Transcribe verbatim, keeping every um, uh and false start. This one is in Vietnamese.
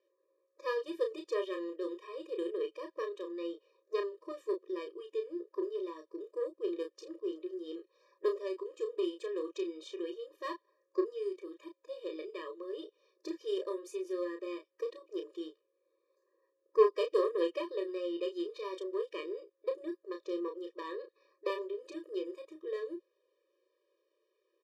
Theo giới phân tích cho rằng, động thái thay đổi nội các quan trọng này nhằm khôi phục lại uy tín cũng như là củng cố quyền lực chính quyền đương nhiệm, đồng thời cũng chuẩn bị cho lộ trình sửa đổi hiến pháp cũng như thử thách thế hệ lãnh đạo mới trước khi ông Shinzo Abe kết thúc nhiệm kỳ. Cuộc cải tổ nội các lần này đã diễn ra trong bối cảnh đất nước mặt trời mọc Nhật Bản đang đứng trước những thách thức lớn